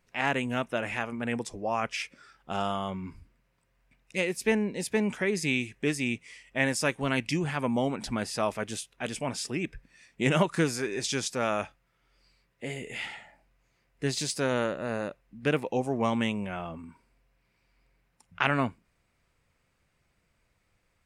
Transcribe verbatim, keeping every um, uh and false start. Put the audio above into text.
adding up that I haven't been able to watch. Um, yeah, it's been it's been crazy busy, and it's like when I do have a moment to myself, I just I just want to sleep, you know, because it's just uh, it, there's just a, a bit of overwhelming. Um, I don't know.